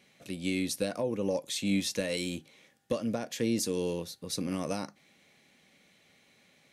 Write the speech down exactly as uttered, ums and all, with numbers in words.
Used their older locks used a button batteries or or something like that.